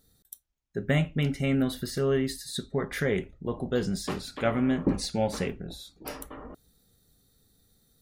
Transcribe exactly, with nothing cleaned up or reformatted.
The bank maintained those facilities to support trade, local businesses, government, and small savers.